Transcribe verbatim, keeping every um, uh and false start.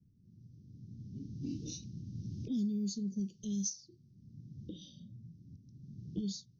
And yours look like S. Just